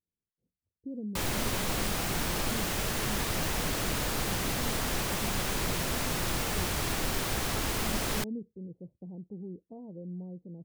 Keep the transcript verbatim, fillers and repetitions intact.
Tiedon mukaan omittumisesta hän puhui aavemaisena